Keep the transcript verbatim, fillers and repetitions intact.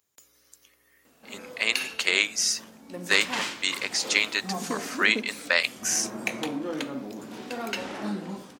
In any case, they can be exchanged for free in banks.